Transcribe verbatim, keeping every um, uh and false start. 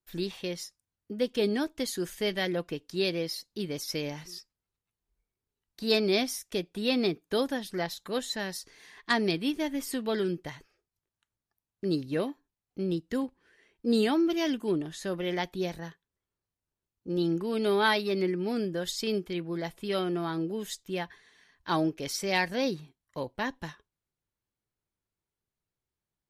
afliges de que no te suceda lo que quieres y deseas. ¿Quién es que tiene todas las cosas a medida de su voluntad? Ni yo, ni tú, ni hombre alguno sobre la tierra. Ninguno hay en el mundo sin tribulación o angustia, aunque sea rey o papa.